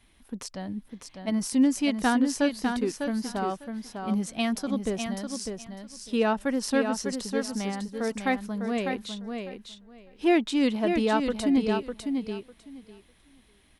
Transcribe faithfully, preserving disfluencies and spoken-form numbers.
Footston. And as soon as he had found a substitute for himself in his aunt's little business, he offered his services to this man for a trifling wage. Here Jude had the opportunity